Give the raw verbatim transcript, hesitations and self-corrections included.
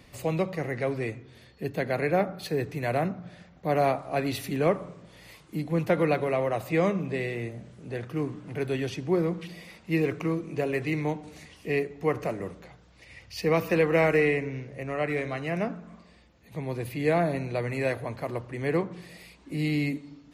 Fondos que recaude esta carrera se destinarán para Adisfilor y cuenta con la colaboración de, del Club Reto Yo Si Puedo y del Club de Atletismo eh, Puertas Lorca. Se va a celebrar en, en horario de mañana, como decía, en la avenida de Juan Carlos primero y